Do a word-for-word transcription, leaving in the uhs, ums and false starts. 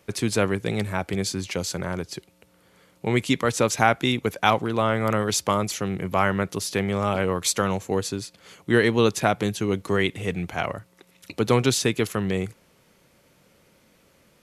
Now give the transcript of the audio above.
Attitude's everything, and happiness is just an attitude. When we keep ourselves happy without relying on a response from environmental stimuli or external forces, we are able to tap into a great hidden power. But don't just take it from me.